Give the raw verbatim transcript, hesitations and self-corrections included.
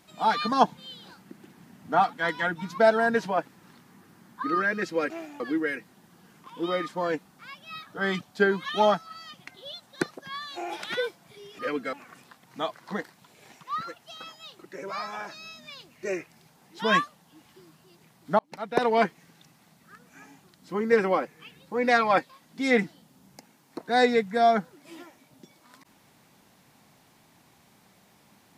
All right, come on. No, gotta, gotta get your bat around this way. Get around this way. We ready. We ready to swing. Three, two, one. There we go. No, come here. Come here. Come here. There. Swing. No, not that way. Swing this way. Swing that way. Get him. There you go.